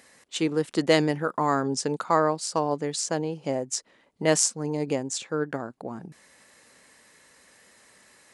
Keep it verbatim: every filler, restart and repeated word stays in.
She lifted them in her arms, and Carl saw their sunny heads nestling against her dark one.